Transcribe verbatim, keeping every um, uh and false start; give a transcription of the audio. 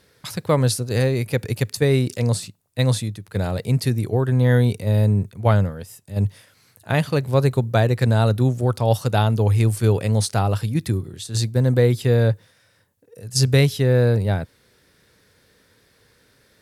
achterkwam is dat hey, ik, heb, ik heb twee Engels, Engelse YouTube-kanalen. Into the Ordinary en Why on Earth. En eigenlijk wat ik op beide kanalen doe, wordt al gedaan door heel veel Engelstalige YouTubers. Dus ik ben een beetje... Het is een beetje... ja.